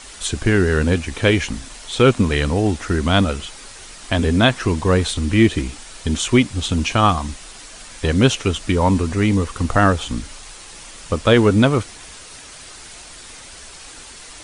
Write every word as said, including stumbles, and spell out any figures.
superior in education, certainly in all true manners, and in natural grace and beauty, in sweetness and charm, their mistress beyond a dream of comparison. But they would never